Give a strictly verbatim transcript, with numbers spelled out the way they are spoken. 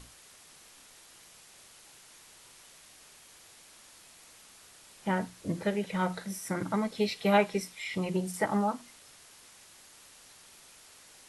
Yani tabii ki haklısın ama keşke herkes düşünebilse ama